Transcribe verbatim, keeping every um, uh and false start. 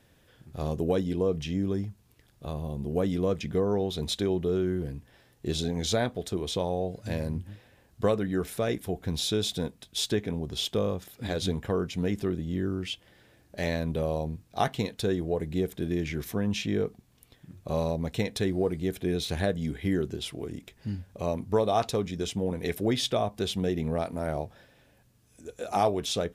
Uh, the way you loved Julie, um, the way you loved your girls and still do, and is an example to us all. And mm-hmm. brother, your faithful, consistent sticking with the stuff mm-hmm. has encouraged me through the years. And um, I can't tell you what a gift it is, your friendship. Um, I can't tell you what a gift it is to have you here this week. Mm-hmm. Um, brother, I told you this morning, if we stop this meeting right now, I would say